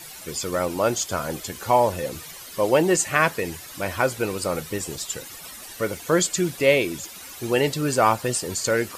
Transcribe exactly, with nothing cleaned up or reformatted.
it was around lunchtime, to call him. But when this happened, my husband was on a business trip. For the first two days, he went into his office and started